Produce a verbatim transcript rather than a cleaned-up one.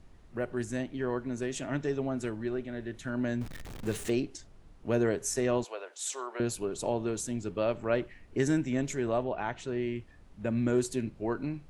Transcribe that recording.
represent your organization? Aren't they the ones that are really going to determine the fate, whether it's sales, whether it's service, whether it's all those things above, right? Isn't the entry level actually the most important